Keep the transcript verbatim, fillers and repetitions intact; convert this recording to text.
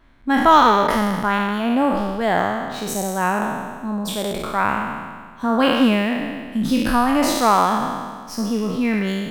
My father will come and find me, I know he will, she said aloud, almost ready to cry. I'll wait here and keep calling a straw so he will hear me.